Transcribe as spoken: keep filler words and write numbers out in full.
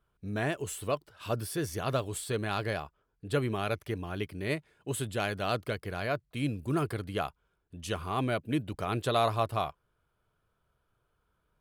میں اس وقت حد سے زیادہ غصے میں آ گیا جب عمارت کے مالک نے اس جائیداد کا کرایہ تین گنا کر دیا جہاں میں اپنی دکان چلا رہا تھا۔